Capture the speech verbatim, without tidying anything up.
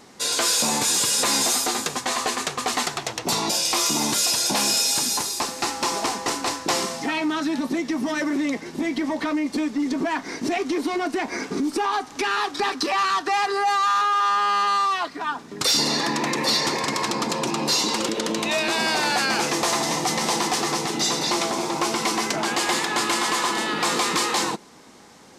Thank you for everything. Thank you for coming to Japan. Thank you so much.